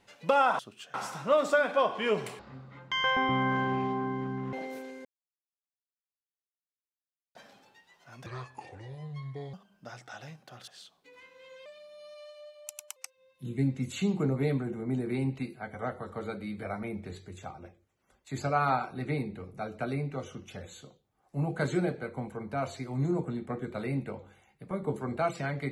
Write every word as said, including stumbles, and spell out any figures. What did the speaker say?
Basta, successo. Non se ne può più. Andrea Colombo. Dal talento al sesso. Il venticinque novembre duemilaventi accadrà qualcosa di veramente speciale. Ci sarà l'evento Dal talento al successo, un'occasione per confrontarsi ognuno con il proprio talento e poi confrontarsi anche